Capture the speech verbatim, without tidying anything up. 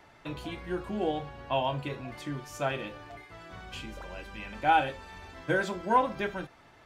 and keep your cool. Oh, I'm getting too excited. She's a lesbian. Got it. There's a world of difference